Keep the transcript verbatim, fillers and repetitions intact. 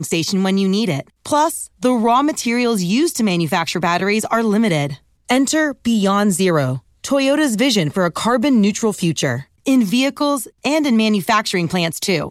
station when you need it. Plus, the raw materials used to manufacture batteries are limited. Enter Beyond Zero, Toyota's vision for a carbon-neutral future. In vehicles and in manufacturing plants, too.